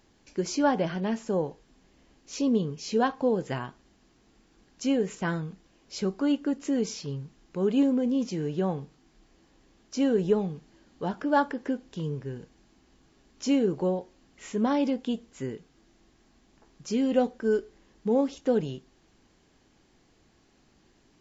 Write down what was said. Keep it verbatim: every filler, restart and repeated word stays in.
手話で話そう。市民手話講座。じゅうさん、食育通信、ボリュームにじゅうよん。じゅうよん、ワクワククッキング。じゅうご、スマイルキッズ。じゅうろく、もう一人。